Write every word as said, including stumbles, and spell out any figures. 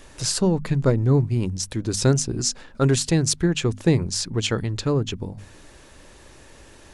The soul can by no means, through the senses, understand spiritual things which are intelligible.